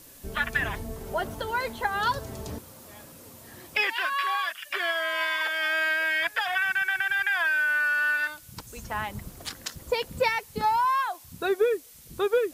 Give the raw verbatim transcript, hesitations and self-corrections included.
What's the word, Charles? It's a catch game! We tied. Tic-tac-toe! Baby! Baby!